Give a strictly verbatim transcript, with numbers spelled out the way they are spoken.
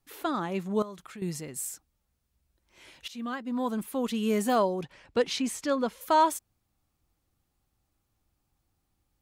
five world cruises. She might be more than forty years old, but she's still the fastest